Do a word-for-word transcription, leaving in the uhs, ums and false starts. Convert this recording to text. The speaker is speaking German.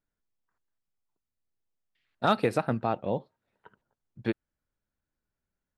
Ah, okay, Sache im Bad auch.